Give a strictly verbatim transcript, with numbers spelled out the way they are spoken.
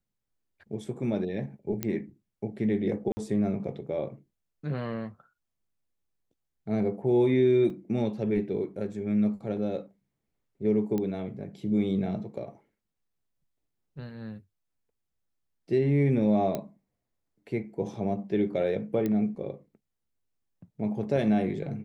遅くまで起き、起きれる夜行性なのかとか、うん。なんかこういうものを食べると、あ、自分の体喜ぶな、みたいな気分いいなとか、うん。っていうのは結構ハマってるから、やっぱりなんか、まあ、答えないじゃん。